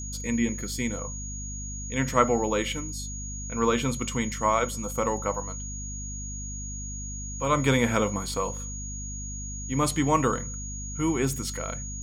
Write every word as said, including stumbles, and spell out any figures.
Indian Casino, intertribal relations, and relations between tribes and the federal government. But I'm getting ahead of myself. You must be wondering, who is this guy?